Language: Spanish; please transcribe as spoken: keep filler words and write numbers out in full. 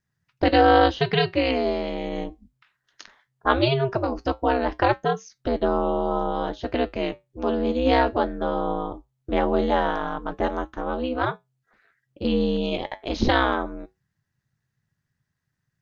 Pero yo creo que a mí nunca me gustó jugar a las cartas, pero yo creo que volvería cuando mi abuela materna estaba viva y ella